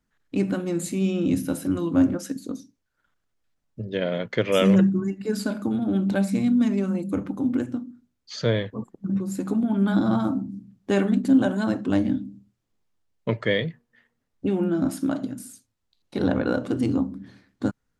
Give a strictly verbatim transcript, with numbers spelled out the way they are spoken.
Y también si estás en los baños esos. Ya, qué Sí, raro. ya tuve que usar como un traje medio de cuerpo completo. Sí, Porque me puse como una térmica larga de playa ok. y unas mallas. Que la verdad, pues digo.